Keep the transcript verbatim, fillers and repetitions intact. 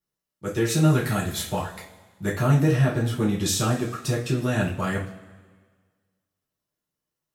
But there's another kind of spark. The kind that happens when you decide to protect your land by a